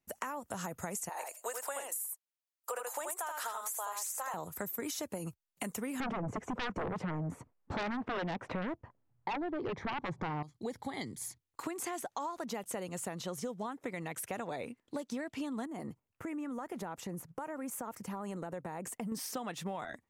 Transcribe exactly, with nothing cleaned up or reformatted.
without the high price tag with Quince. Go to quince.com slash style for free shipping and three hundred sixty-five day returns. Planning for your next trip? Elevate your travel style with Quince. Quince has all the jet-setting essentials you'll want for your next getaway, like European linen, premium luggage options, buttery soft Italian leather bags, and so much more.